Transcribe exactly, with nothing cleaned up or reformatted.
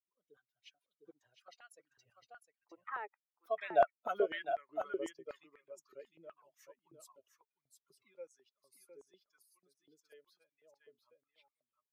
Landwirtschaft. Guten Tag, Frau Staatssekretärin. Frau Staatssekretärin. Guten Tag. Frau Bender, alle reden darüber, was der Krieg in der Ukraine auch für uns, auch für uns, aus Ihrer Sicht, aus Ihrer Sicht des Bundesministeriums für Ernährung und Landwirtschaft